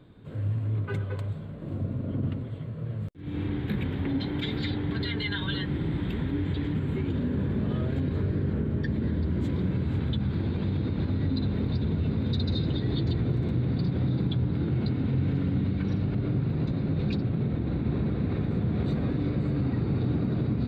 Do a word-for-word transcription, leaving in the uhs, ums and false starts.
Buti hindi na ulan.